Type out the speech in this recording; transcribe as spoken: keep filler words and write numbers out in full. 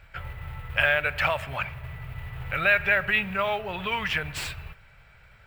And a tough one. And let there be no illusions.